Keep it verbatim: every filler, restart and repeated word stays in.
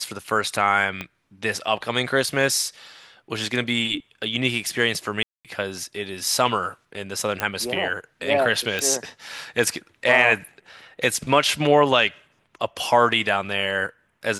for the first time this upcoming Christmas, which is going to be a unique experience for me because it is summer in the Southern Hemisphere yeah, in yeah, Christmas. Sure. It's and wow. it's much more like a party down there as